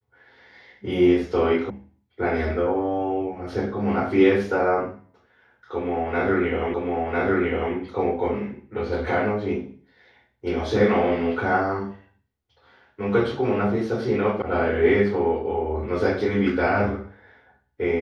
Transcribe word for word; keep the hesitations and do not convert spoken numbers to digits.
Y estoy co- planeando hacer como una fiesta, como una reunión como con los cercanos y, y no sé, no, nunca, nunca he hecho como una fiesta así, ¿no? Para bebés o, o no sé a quién invitar.